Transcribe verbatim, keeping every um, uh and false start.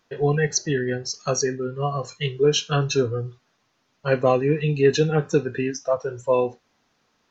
my own experience as a learner of English and German, I value engaging activities that involve